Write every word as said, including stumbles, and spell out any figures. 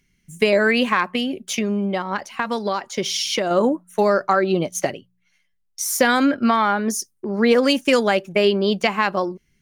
very happy to not have a lot to show for our unit study. Some moms really feel like they need to have a